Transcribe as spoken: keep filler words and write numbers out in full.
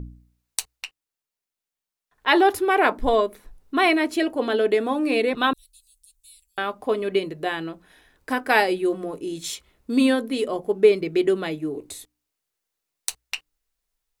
Alot mar apoth, ma en achiel kuom alode ma ong'ere ma konyo dend dhano, kaka yomo ich, miyo dhi oko bende bedo mayot.